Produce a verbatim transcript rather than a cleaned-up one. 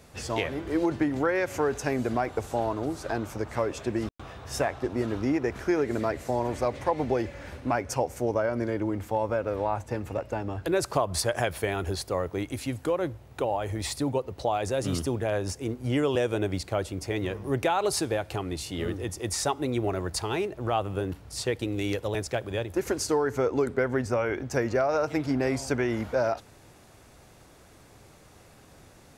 signing. Yeah. It would be rare for a team to make the finals and for the coach to be sacked at the end of the year. They're clearly going to make finals. They'll probably make top four. They only need to win five out of the last ten for that, Damo. And as clubs have found historically, if you've got a guy who's still got the players, as he mm. still does in year eleven of his coaching tenure, regardless of outcome this year, mm. it's, it's something you want to retain rather than checking the, the landscape without him. Different story for Luke Beveridge, though, T J. I think he needs to be... Uh,